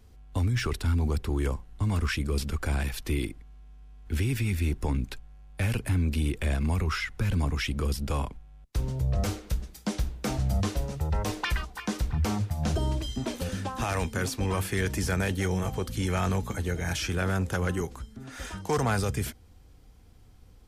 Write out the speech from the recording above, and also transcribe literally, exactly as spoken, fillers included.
A műsor támogatója a Marosi Gazda Kft. double-u double-u double-u pont er em gé e maros per Marosi Gazda. Három perc múlva fél tizenegy, jó napot kívánok, Agyagási Levente vagyok. Kormányzati